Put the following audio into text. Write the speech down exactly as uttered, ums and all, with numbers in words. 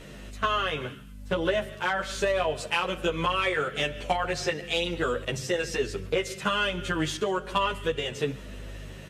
time to lift ourselves out of the mire and partisan anger and cynicism. It's time to restore confidence and